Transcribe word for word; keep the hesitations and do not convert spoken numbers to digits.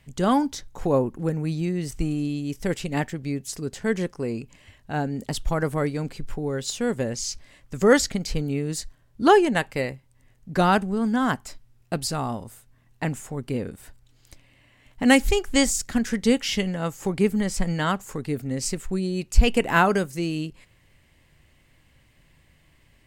don't quote when we use the thirteen attributes liturgically um, as part of our Yom Kippur service, the verse continues, Lo Yanakeh, God will not absolve and forgive. And I think this contradiction of forgiveness and not forgiveness, if we take it out of the